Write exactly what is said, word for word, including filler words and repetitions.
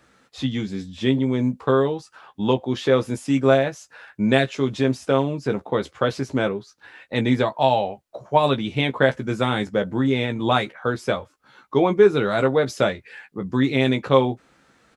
She uses genuine pearls, local shells and sea glass, natural gemstones, and of course, precious metals. And these are all quality handcrafted designs by Brianne Light herself. Go and visit her at her website, brianne and co